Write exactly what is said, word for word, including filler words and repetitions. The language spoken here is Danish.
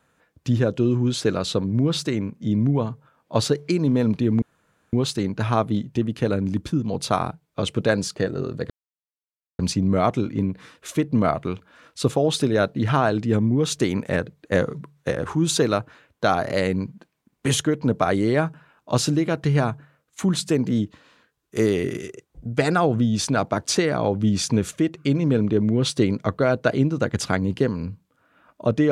de her døde hudceller som mursten i en mur, og så ind imellem de her mursten, der har vi det, vi kalder en lipidmortar, også på dansk kaldet, hvad kan man sige, en mørtel, en fedtmørtel. Så forestil jer, at I har alle de her mursten af, af, af hudceller, der er en beskyttende barriere, og så ligger det her fuldstændig øh, vandafvisende og bakterieafvisende fedt ind imellem de her mursten, og gør, at der er intet, der kan trænge igennem. Og det